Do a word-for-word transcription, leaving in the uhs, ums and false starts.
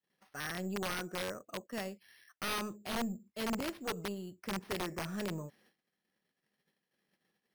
Fine, you are, girl. Okay. Um, and, and this would be considered the honeymoon.